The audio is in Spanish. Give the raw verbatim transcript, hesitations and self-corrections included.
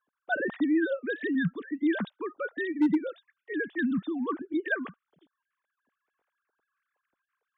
Ha recibido reseñas positivas por parte de críticos, elogiando su humor y trama.